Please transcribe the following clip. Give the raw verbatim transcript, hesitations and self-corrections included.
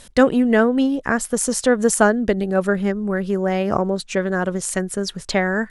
"Don't you know me?" asked the sister of the sun, bending over him where he lay, almost driven out of his senses with terror.